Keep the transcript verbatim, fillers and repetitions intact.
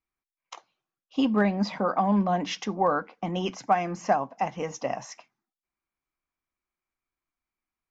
He brings her own lunch to work and eats by himself at his desk.